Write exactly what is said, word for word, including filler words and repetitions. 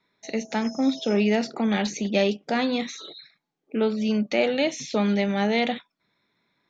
Están construidas con arcilla y cañas, los dinteles son de madera.